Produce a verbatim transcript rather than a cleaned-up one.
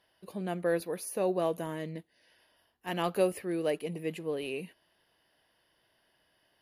numbers were so well done. And I'll go through like individually.